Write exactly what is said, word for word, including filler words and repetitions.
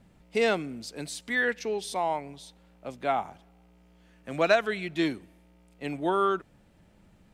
hymns, and spiritual songs of God. And whatever you do, in word